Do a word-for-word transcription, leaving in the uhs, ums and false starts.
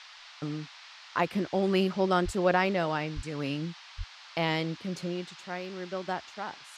Um, I can only hold on to what I know I'm doing and continue to try and rebuild that trust.